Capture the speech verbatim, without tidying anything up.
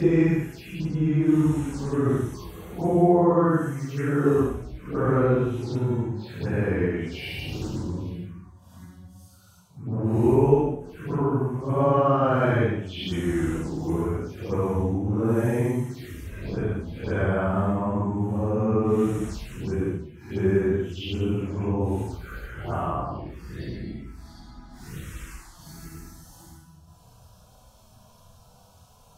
If you record your presentation, we'll provide you with a link to download the digital copy.